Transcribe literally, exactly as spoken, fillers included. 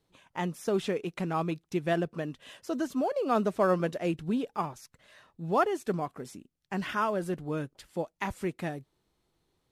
and socio-economic development. So this morning on the Forum at eight, we ask, what is democracy and how has it worked for Africa?